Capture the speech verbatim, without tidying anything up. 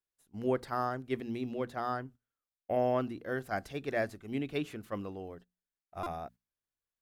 more time, giving me more time on the earth. I take it as a communication from the Lord. Uh,